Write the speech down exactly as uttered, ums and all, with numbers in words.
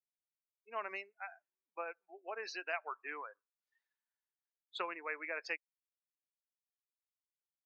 You know what I mean? I, but what is it that we're doing? So anyway, we got to take